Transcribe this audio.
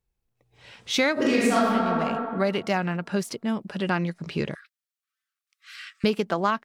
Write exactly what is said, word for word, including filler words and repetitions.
Share it with yourself in a new way. Write it down on a Post-it note, put it on your computer. Make it the lock